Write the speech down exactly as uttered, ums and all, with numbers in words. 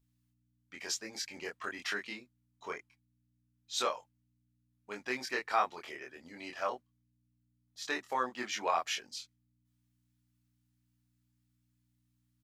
because things can get pretty tricky quick. So, when things get complicated and you need help, State Farm gives you options.